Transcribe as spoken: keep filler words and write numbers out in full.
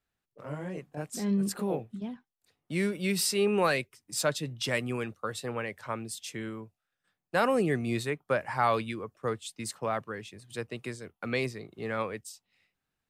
All right, that's and, that's cool. Yeah. You you seem like such a genuine person when it comes to not only your music, but how you approach these collaborations, which I think is amazing. You know, it's